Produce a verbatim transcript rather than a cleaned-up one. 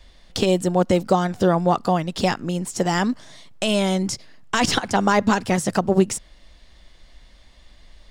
kids and what they've gone through and what going to camp means to them. And I talked on my podcast a couple weeks